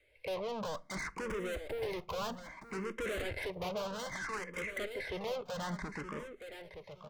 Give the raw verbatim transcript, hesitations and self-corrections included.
Egungo eskubide publikoan egitura batzuk badaude zuen eskakizunei erantzuteko.